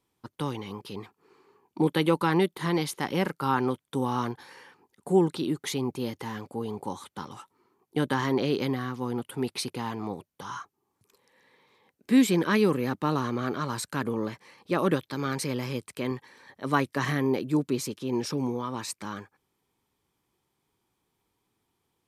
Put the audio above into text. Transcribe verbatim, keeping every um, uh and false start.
toinenkin, mutta joka nyt hänestä erkaannuttuaan kulki yksin tietään kuin kohtalo, jota hän ei enää voinut miksikään muuttaa. Pyysin ajuria palaamaan alas kadulle ja odottamaan siellä hetken, vaikka hän jupisikin sumua vastaan.